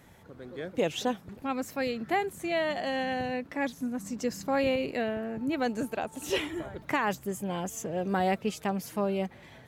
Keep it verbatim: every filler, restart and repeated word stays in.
Kto będzie? Pierwsza. Mamy swoje intencje, e, każdy z nas idzie w swojej, e, nie będę zdradzać. Każdy z nas ma jakieś tam swoje